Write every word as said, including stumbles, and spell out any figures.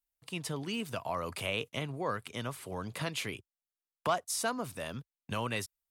looking to leave the R O K and work in a foreign country. But some of them, known as